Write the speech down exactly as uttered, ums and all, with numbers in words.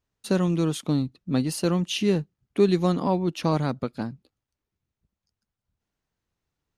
سرم درست کنید. مگه سرم چیه؟ دو لیوان آب و چهار حبه قند.